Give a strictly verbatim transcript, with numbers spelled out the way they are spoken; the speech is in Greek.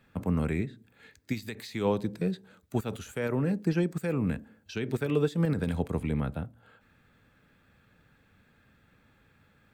από νωρίς τις δεξιότητες που θα τους φέρουν τη ζωή που θέλουν. Ζωή που θέλω δεν σημαίνει δεν έχω προβλήματα.